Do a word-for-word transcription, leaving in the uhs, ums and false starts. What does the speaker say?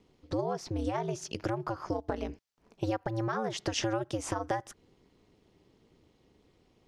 Блуо смеялись и громко хлопали. Я понимала, что широкие солдатские